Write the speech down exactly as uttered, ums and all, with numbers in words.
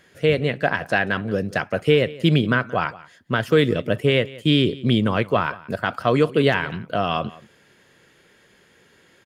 ประเทศเนี่ยก็อาจจะนำเงินจากประเทศที่มีมากกว่ามาช่วยเหลือประเทศที่มีน้อยกว่านะครับเขายกตัวอย่าง